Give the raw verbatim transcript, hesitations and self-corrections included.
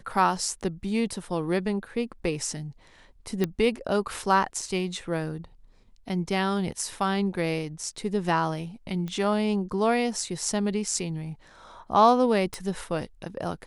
across the beautiful Ribbon Creek Basin to the Big Oak Flat Stage Road, and down its fine grades to the valley, enjoying glorious Yosemite scenery all the way to the foot of El